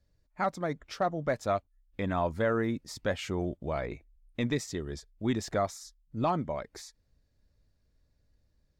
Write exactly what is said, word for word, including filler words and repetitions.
how to make travel better in our very special way. In this series, we discuss Lime bikes.